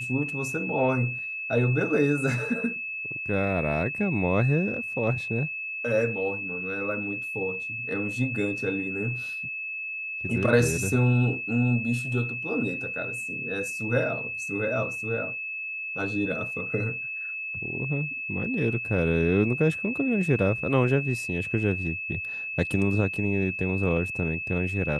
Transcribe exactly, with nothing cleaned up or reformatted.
chute, você morre. Aí eu, beleza. Caraca, morre é forte, né? É, morre, mano. Ela é muito forte. É um gigante ali, né? Que E parece doideira. ser um, um bicho de outro planeta, cara, assim. É surreal, surreal, surreal. A girafa. Porra, maneiro, cara. Eu nunca, acho que eu nunca vi uma girafa. Não, já vi sim, acho que eu já vi aqui. Aqui no Aqui tem um zoológico também que tem uma girafa.